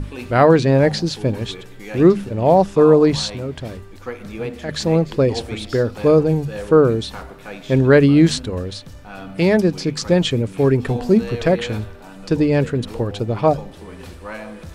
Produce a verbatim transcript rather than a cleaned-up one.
Bowers Annex is finished, roof and all thoroughly snow-tight. An excellent place for spare clothing, furs, and ready-use stores, and its extension affording complete protection to the entrance porch of the hut.